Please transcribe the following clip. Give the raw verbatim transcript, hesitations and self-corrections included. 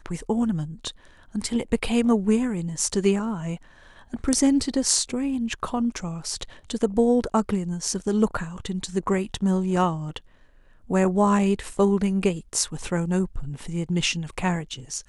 with ornament until it became a weariness to the eye, and presented a strange contrast to the bald ugliness of the lookout into the great mill yard, where wide folding gates were thrown open for the admission of carriages,